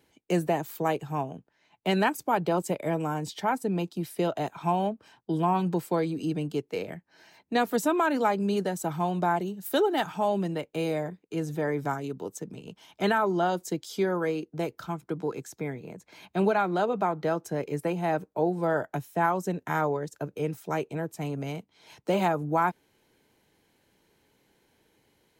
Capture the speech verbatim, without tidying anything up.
is that flight home. And that's why Delta Airlines tries to make you feel at home long before you even get there. Now, for somebody like me that's a homebody, feeling at home in the air is very valuable to me. And I love to curate that comfortable experience. And what I love about Delta is they have over a thousand hours of in-flight entertainment. They have Wi-Fi